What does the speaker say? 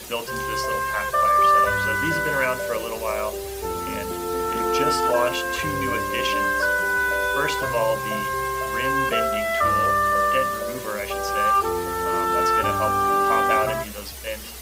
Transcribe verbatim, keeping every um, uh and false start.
built into this little pacifier setup. So these have been around for a little while, and they've just launched two new additions. First of all, the rim bending tool, or dent remover I should say, um, that's going to help pop out any of those bent